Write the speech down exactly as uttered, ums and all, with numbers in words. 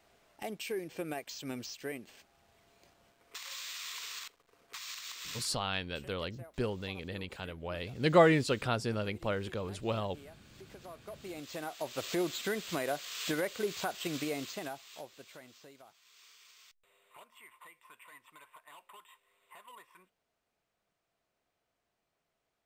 and tune for maximum strength. A sign that they're like building in any kind of way. And the Guardians are constantly letting players go as well. Because I've got the antenna of the field strength meter directly touching the antenna of the transceiver. Once you've peaked the transmitter for output, have a listen.